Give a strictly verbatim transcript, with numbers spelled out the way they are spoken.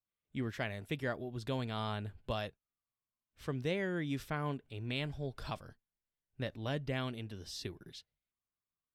You were trying to figure out what was going on, but from there you found a manhole cover that led down into the sewers.